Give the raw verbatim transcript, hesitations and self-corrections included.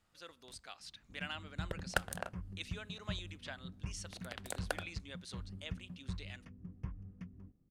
Of those cast. मेरा नाम है विनम्र Kasar. If you are new to my YouTube channel, please subscribe because we release new episodes every Tuesday and